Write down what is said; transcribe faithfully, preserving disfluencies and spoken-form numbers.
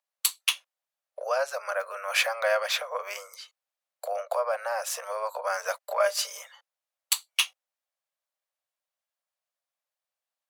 waaza Marago noshangayo abashaho baingi kwonka abanaasi nibo bakubanza kukwakira.